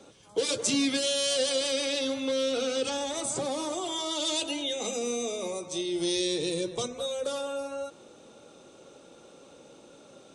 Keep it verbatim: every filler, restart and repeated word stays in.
ओ जीवे उमरा सारियां जीवे बनड़ा